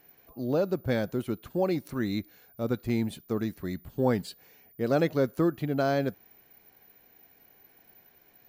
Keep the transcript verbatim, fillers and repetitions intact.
led the Panthers with twenty-three of the team's thirty-three points. Atlantic led thirteen to nine.